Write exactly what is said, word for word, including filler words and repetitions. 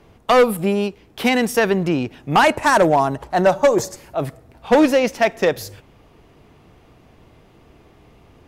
of the Canon seven D, my Padawan and the host of Jose's Tech Tips.